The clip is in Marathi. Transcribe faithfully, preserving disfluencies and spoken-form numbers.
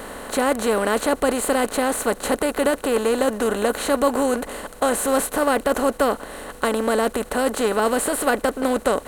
च्या जेवणाच्या परिसराच्या स्वच्छतेकडं केलेलं दुर्लक्ष बघून अस्वस्थ वाटत होतं आणि मला तिथं जेवावंसंच वाटत नव्हतं.